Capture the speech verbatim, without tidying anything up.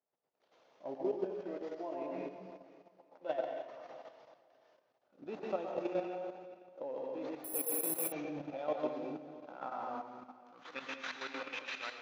I would have to explain that this idea or this extension housing um, essentially